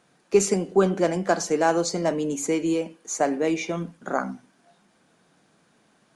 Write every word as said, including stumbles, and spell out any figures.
que se encuentran encarcelados en la miniserie Salvation Run.